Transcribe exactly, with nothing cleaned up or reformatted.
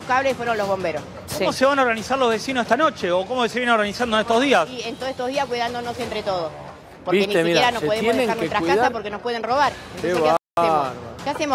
Cables fueron los bomberos. ¿Cómo sí. se van a organizar los vecinos esta noche? ¿O cómo se vienen organizando en estos días? Y en todos estos días cuidándonos entre todos. Porque ¿Viste? ni siquiera Mirá, nos podemos dejar nuestras cuidar. casas porque nos pueden robar. Entonces, ¿qué, ¿qué hacemos? ¿Qué hacemos?